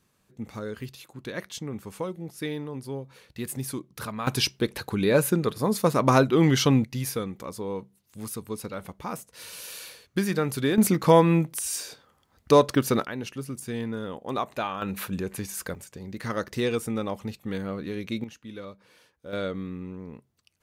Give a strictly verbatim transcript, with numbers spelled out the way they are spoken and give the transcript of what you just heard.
Ein paar richtig gute Action- und Verfolgungsszenen und so, die jetzt nicht so dramatisch spektakulär sind oder sonst was, aber halt irgendwie schon decent, also wo es halt einfach passt. Bis sie dann zu der Insel kommt, dort gibt es dann eine Schlüsselszene und ab da an verliert sich das ganze Ding. Die Charaktere sind dann auch nicht mehr ihre Gegenspieler. Ähm,